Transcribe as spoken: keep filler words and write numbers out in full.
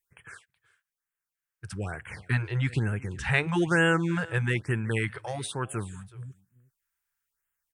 It's whack. And and you can like entangle them, and they can make all sorts of